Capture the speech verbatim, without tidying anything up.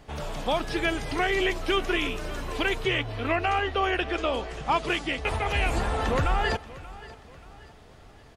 Portugal trailing two three. Free kick Ronaldo എടുക്കുന്നു. ആ free kick Ronaldo